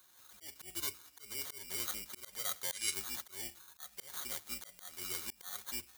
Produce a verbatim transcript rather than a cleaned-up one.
outubro, também foi o mês em que o laboratório registrou a décima quinta baleia jubarte